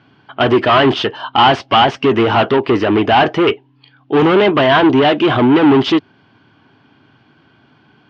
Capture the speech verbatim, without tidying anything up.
अधिकांश आसपास के देहातों के जमींदार थे। उन्होंने बयान दिया कि हमने मुंशी